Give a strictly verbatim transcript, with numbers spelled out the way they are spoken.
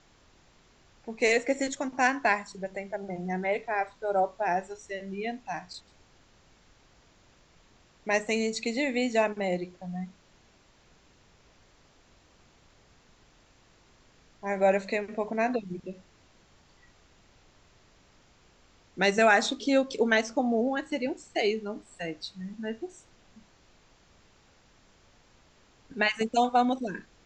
Porque eu esqueci de contar a Antártida, tem também. América, África, Europa, Ásia, Oceania e Antártida. Mas tem gente que divide a América, né? Agora eu fiquei um pouco na dúvida. Mas eu acho que o, que- o mais comum é- seria um seis, não um sete, né? Mas, não sei. Mas então vamos lá.